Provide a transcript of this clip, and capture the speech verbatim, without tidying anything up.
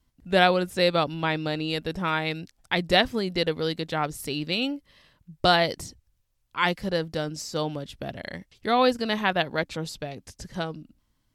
that I would say about my money at the time. I definitely did a really good job saving, but I could have done so much better. You're always going to have that retrospect to come